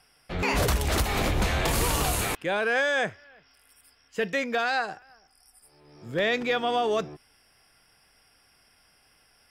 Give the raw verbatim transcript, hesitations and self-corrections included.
क्या रे सेटिंग वेंगे मामा